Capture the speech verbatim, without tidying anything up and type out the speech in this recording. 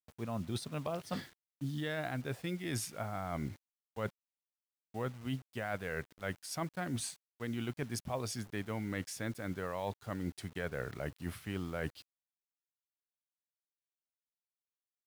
we don't do something about it? Some? Yeah, and the thing is, um, what what we gathered, like sometimes when you look at these policies, they don't make sense and they're all coming together. Like you feel like